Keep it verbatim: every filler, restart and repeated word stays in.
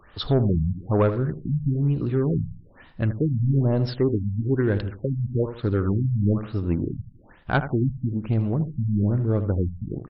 His home, however, is immediately wrong, and for the man stayed as a boarder at his cousin's house for the remaining months of the year, after which he became once again a member of the household.